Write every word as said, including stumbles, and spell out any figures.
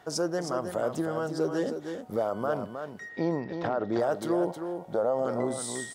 زده، منفعتی به من زده و من این تربیت رو دارم هنوز